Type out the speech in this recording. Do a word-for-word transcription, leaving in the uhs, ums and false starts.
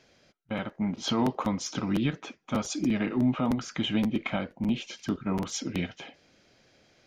werden so konstruiert, dass ihre Umfangsgeschwindigkeit nicht zu groß wird.